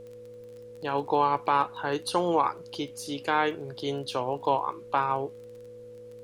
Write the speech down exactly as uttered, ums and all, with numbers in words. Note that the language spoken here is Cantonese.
有個亞伯喺中環結志街唔見左個銀包